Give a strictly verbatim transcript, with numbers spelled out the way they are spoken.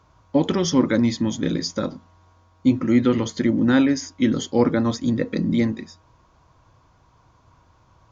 Otros organismos del Estado, incluidos los tribunales y los órganos independientes.